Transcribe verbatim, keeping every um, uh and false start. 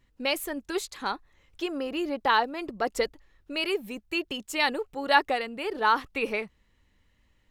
ਮੈਂ ਸੰਤੁਸ਼ਟ ਹਾਂ ਕੀ ਮੇਰੀ ਰਿਟਾਇਰਮੈਂਟ ਬੱਚਤ ਮੇਰੇ ਵਿੱਤੀ ਟੀਚਿਆਂ ਨੂੰ ਪੂਰਾ ਕਰਨ ਦੇ ਰਾਹ 'ਤੇ ਹੈ।